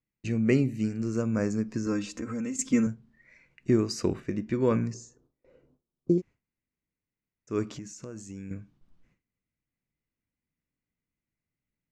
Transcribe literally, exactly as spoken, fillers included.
Sejam bem-vindos a mais um episódio de Terror na Esquina. Eu sou o Felipe Gomes e estou aqui sozinho.